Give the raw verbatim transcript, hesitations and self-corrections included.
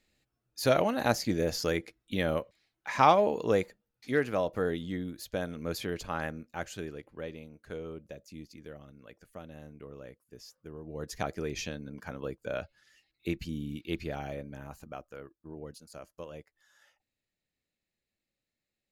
So I want to ask you this, like, you know, how, like, you're a developer, you spend most of your time actually like writing code that's used either on like the front end or like this, the rewards calculation and kind of like the A P, A P I and math about the rewards and stuff. But like,